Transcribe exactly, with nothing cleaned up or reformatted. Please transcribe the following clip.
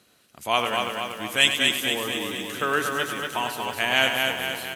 Father, Father, we thank you for the encouragement the apostle had